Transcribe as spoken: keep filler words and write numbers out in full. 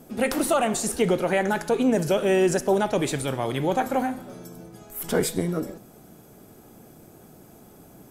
prekursorem wszystkiego trochę, jak na kto inne zespoły na tobie się wzorowały. Nie było tak trochę? Wcześniej, no